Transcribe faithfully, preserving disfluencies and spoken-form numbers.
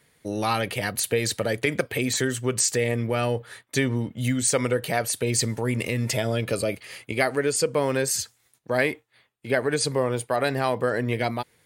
a lot of cap space, but I think the Pacers would stand well to use some of their cap space and bring in talent because, like, you got rid of Sabonis, right? You got rid of Sabonis, brought in Haliburton, you got